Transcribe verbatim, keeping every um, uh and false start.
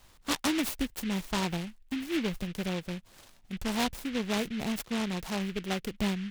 I, I must speak to my father, and he will think it over, and perhaps he will write and ask Ronald how he would like it done.